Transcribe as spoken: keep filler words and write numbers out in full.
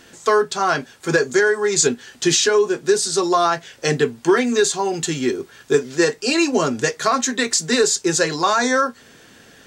Third time for that very reason, to show that this is a lie and to bring this home to you, that, that anyone that contradicts this is a liar